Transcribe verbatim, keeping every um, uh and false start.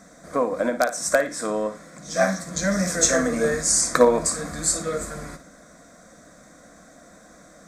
Cool. And then back to States or? Back to Germany for Germany. a couple days. Cool. To Dusseldorf and